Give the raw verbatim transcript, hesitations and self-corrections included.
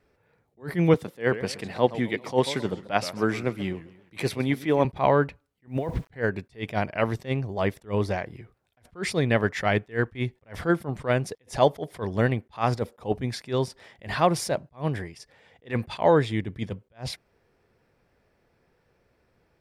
Working with a therapist can help you get closer to the best version of you, because when you feel empowered, you're more prepared to take on everything life throws at you. I've personally never tried therapy, but I've heard from friends it's helpful for learning positive coping skills and how to set boundaries. It empowers you to be the best